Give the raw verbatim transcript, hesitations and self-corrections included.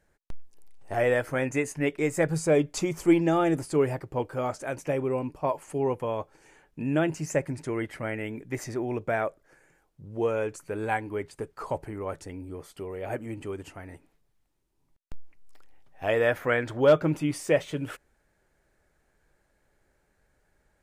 Hey there friends, it's Nick. It's episode two thirty-nine of the Story Hacker podcast, and today we're on part four of our ninety second story training. This is all about words, the language, the copywriting your story. I hope you enjoy the training. Hey there friends, welcome to session